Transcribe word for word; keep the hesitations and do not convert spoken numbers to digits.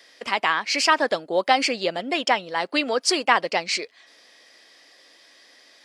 台达是沙特等国干涉也门内战以来规模最大的战事。